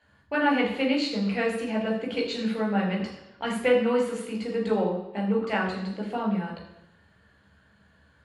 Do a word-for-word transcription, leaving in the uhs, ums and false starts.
When I had finished and Kirsty had left the kitchen for a moment, I sped noiselessly to the door and looked out into the farmyard.